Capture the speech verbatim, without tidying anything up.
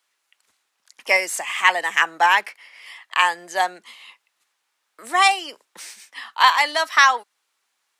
goes to hell in a handbag. And um, Ray, I, I love how